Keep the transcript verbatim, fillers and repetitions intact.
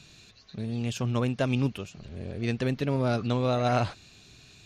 en esos noventa minutos. Evidentemente no me va, no me va a dar